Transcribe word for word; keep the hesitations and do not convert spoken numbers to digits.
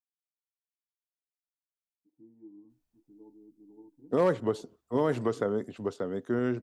Ouais, ouais, je bosse, ouais, ouais, je bosse avec, je bosse avec eux.